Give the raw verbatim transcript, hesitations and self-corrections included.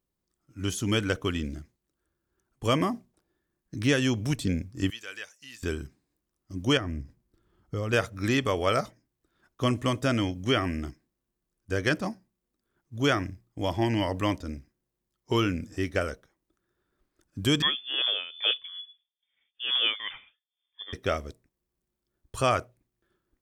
Le sommet de la colline. Brama, Giaio Boutin, évite à l'air Isel. Guern, ur l'air gleb a walar, quand plantano Guern. Dagentan, Guern, wa han war blanten. Oln et galak. Deux di... Kavet. Prat,